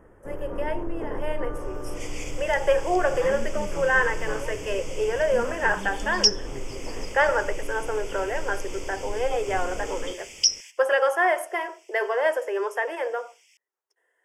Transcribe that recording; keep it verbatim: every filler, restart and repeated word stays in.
¿Qué hay? Mira, Génesis. Mira, te juro que yo no estoy con fulana, que no sé qué. Y yo le digo, mira, Tatán, cálmate, que eso no son mis problemas, si tú estás con ella o no estás con ella. Pues la cosa es que, después de eso, seguimos saliendo.